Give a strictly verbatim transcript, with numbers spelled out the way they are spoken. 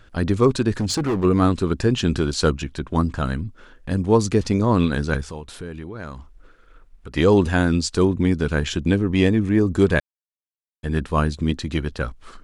I devoted a considerable amount of attention to the subject at one time, and was getting on, as I thought, fairly well. But the old hands told me that I should never be any real good at it, and advised me to give it up.